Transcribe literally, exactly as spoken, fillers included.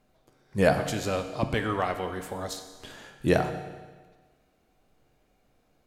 Yeah. Which is a, a bigger rivalry for us. Yeah.